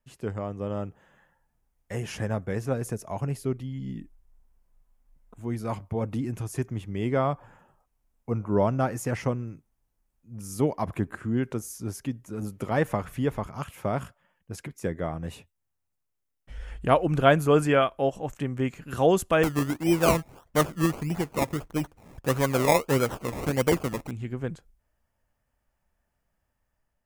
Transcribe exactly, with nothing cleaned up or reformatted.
Geschichte hören, sondern ey, Shayna Baszler ist jetzt auch nicht so die, wo ich sage, boah, die interessiert mich mega. Und Ronda ist ja schon so abgekühlt, dass es gibt also dreifach, vierfach, achtfach, das gibt's ja gar nicht. Ja, obendrein soll sie ja auch auf dem Weg raus bei W W E sein, was für mich jetzt dafür spricht, dass Ronda Rousey, äh, dass Shayna Baszler das Ding hier gewinnt.